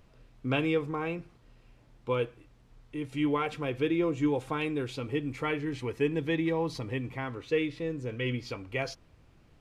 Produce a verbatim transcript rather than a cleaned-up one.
many of mine, but if you watch my videos, you will find there's some hidden treasures within the videos, some hidden conversations, and maybe some guest